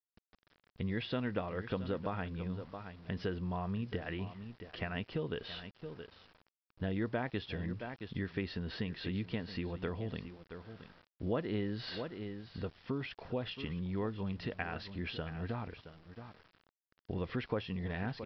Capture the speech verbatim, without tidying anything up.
and your son or daughter comes up behind you and says, "Mommy, Daddy, can I kill this?" Now your back is turned, you're facing the sink, so you can't see what they're holding. What is the first question you're going to ask your son or daughter? Well, the first question you're going to ask